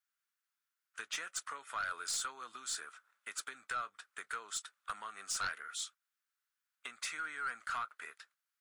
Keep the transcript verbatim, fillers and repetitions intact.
The jet's profile is so elusive, it's been dubbed the Ghost among insiders. Interior and cockpit.